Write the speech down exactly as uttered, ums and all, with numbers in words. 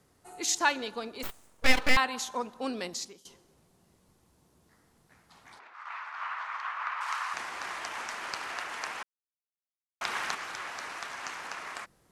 Steinigung ist barbarisch und unmenschlich.